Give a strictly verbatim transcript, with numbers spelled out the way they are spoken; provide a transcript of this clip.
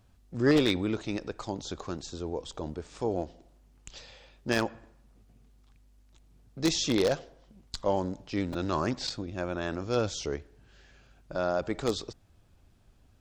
Really, we're looking at the consequences of what's gone before. Now, this year, on June the ninth, we have an anniversary, uh, because